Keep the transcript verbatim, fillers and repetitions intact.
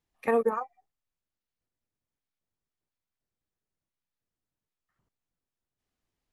كانوا بيلعبوا.